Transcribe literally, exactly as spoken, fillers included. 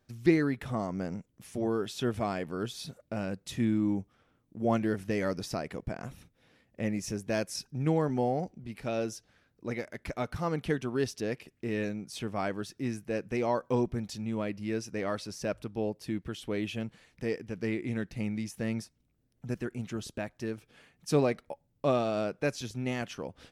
very common for survivors uh, to wonder if they are the psychopath. And he says that's normal because like a, a common characteristic in survivors is that they are open to new ideas. They are susceptible to persuasion, they, that they entertain these things, that they're introspective. So like uh, that's just natural.